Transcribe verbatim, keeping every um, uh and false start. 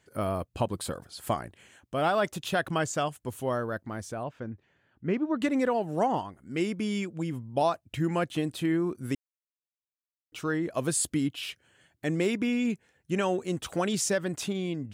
uh, public service. Fine. But I like to check myself before I wreck myself. And maybe we're getting it all wrong. Maybe we've bought too much into the tree of a speech. And maybe, you know, in twenty seventeen,